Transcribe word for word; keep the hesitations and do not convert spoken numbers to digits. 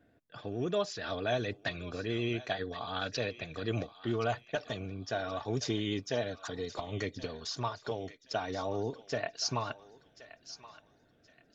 好多時候咧，你定嗰啲計劃啊，即係定嗰啲目標咧，一定就好似即係佢哋講嘅叫做 SMART goal，就係有即係 SMART。